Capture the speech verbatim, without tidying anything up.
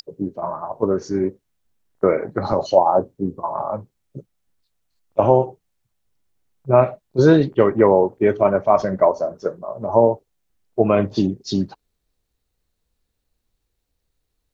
的地方啊，或者是对就很滑的地方啊。然后那不是有有别团的发生高山症嘛，然后我们几几